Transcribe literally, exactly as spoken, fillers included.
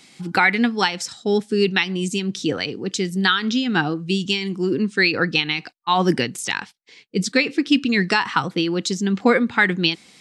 Garden of Life's whole food magnesium chelate, which is non-G M O, vegan, gluten-free, organic, all the good stuff. It's great for keeping your gut healthy, which is an important part of managing